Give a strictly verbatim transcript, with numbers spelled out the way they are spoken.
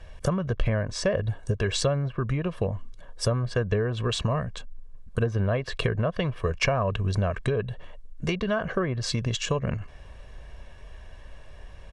Some of the parents said that their sons were beautiful. Some said theirs were smart. But as the knights cared nothing for a child who was not good, they did not hurry to see these children.